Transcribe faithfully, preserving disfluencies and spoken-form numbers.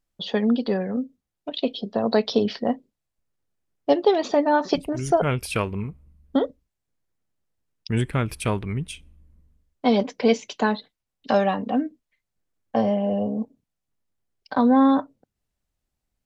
Çalışıyorum, gidiyorum. O şekilde. O da keyifli. Hem de mesela Hiç müzik fitness'ı... aleti çaldın mı? Hı? Müzik aleti çaldın mı hiç? Evet, klasik gitar öğrendim. Ee, ama